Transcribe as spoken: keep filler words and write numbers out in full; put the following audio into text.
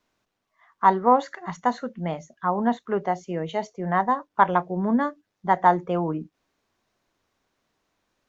El bosc està sotmès a una explotació gestionada per la comuna de Talteüll.